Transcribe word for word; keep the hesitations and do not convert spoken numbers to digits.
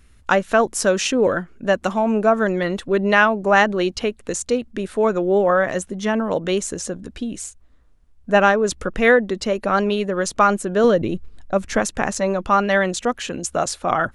I felt so sure that the home government would now gladly take the state before the war as the general basis of the peace, that I was prepared to take on me the responsibility of trespassing upon their instructions thus far.